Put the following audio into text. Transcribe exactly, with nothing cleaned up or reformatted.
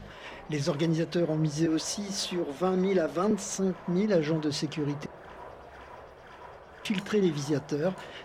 Les organisateurs ont misé aussi sur vingt mille à vingt-cinq mille agents de sécurité. Filtrer les visiteurs,